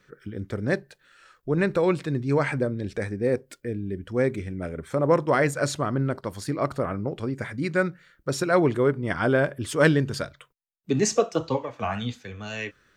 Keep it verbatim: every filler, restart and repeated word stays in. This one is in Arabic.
الانترنت، وان انت قلت ان دي واحدة من التهديدات اللي بتواجه المغرب. فانا برضو عايز اسمع منك تفاصيل اكتر عن النقطة دي تحديدا، بس الاول جاوبني على السؤال اللي انت سألته. بالنسبة للتطرف العنيف في المغرب،